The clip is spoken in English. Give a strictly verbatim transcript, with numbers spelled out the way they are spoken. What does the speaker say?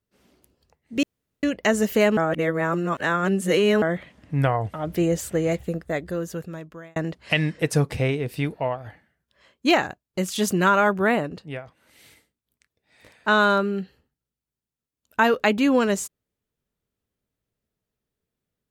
be cute as a family around, not on Zale. No. Obviously, I think that goes with my brand. And it's okay if you are. Yeah, it's just not our brand. Yeah. Um, I I do want to